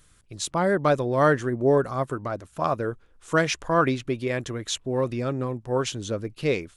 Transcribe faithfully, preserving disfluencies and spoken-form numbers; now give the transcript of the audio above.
Inspired by the large reward offered by the father, fresh parties began to explore the unknown portions of the cave.